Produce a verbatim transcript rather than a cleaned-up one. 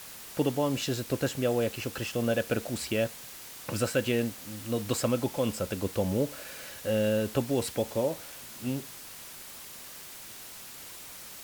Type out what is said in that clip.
podobało mi się, że to też miało jakieś określone reperkusje w zasadzie no, do samego końca tego tomu. To było spoko.